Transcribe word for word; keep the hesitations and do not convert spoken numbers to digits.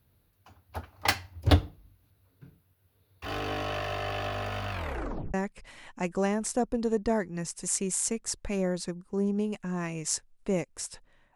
I glanced up into the darkness to see six pairs of gleaming eyes fixed,